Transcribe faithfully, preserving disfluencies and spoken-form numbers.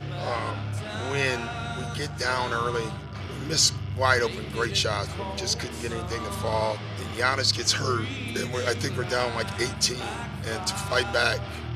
um, when we get down early, we miss wide open great shots, but we just couldn't get anything to fall. And Giannis gets hurt, and we're, I think we're down like eighteen, and to fight back